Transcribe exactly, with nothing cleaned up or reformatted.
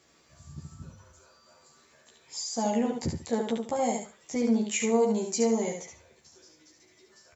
салют ты тупая ты ничего не делает